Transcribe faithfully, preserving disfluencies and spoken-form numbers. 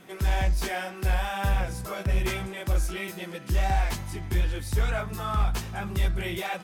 Иначе нас подари мне последний медляк. Тебе же все равно, а мне приятно.